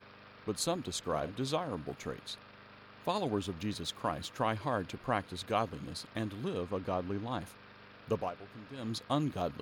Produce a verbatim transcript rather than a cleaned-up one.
but some describe desirable traits. Followers of Jesus Christ try hard to practice godliness and live a godly life. The Bible condemns ungodly